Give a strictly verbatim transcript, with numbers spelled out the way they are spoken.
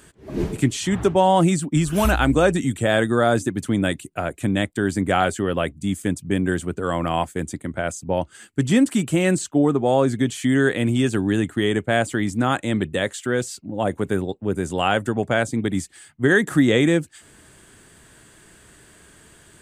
He can shoot the ball. He's he's one. I'm glad that you categorized it between like uh, connectors and guys who are like defense benders with their own offense and can pass the ball. But Podziemski can score the ball. He's a good shooter, and he is a really creative passer. He's not ambidextrous like with his, with his live dribble passing, but he's very creative.